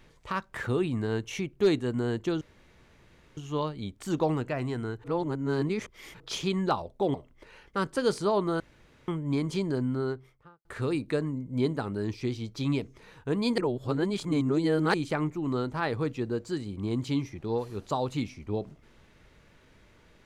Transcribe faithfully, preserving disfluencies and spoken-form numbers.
它可以呢去对着呢，就是就是说以志工的概念呢，如果呢你亲老共，那这个时候呢，年轻人呢，他可以跟年长的人学习经验，而年长可能你轮椅哪里相助呢，他也会觉得自己年轻许多，有朝气许多。